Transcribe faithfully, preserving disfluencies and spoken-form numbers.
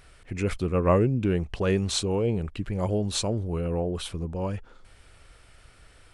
He drifted around doing plain sewing and keeping a home somewhere always for the boy.